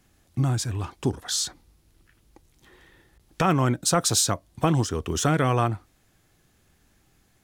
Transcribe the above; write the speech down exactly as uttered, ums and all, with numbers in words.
naisella turvassa. Taannoin Saksassa vanhus joutui sairaalaan.